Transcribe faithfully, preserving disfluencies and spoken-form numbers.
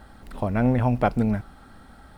ขอนั่งในห้องแป๊บนึงนะ